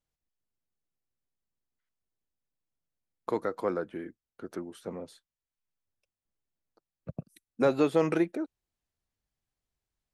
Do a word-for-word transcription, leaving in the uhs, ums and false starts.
Coca-Cola, yo, ¿qué te gusta más? Las dos son ricas.